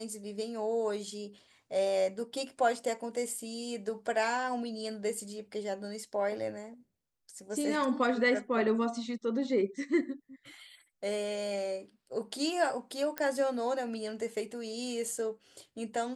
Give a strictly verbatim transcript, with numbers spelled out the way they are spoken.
vivem hoje, é, do que que pode ter acontecido para um menino decidir, porque já dando spoiler, né? Se Sim, você não, pode dar spoiler, eu vou assistir de todo jeito. é, o que o que ocasionou, né, o menino ter feito isso. Então